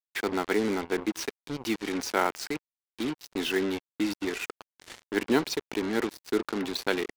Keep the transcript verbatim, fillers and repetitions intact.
одновременно добиться и дифференциации, и снижения издержек. Вернемся к примеру с цирком Дю Солей.